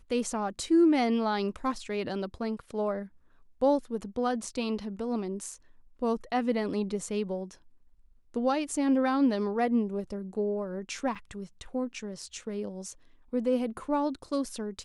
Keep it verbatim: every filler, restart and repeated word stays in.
they saw two men lying prostrate on the plank floor, both with blood-stained habiliments, both evidently disabled. The white sand around them reddened with their gore, tracked with torturous trails, where they had crawled closer to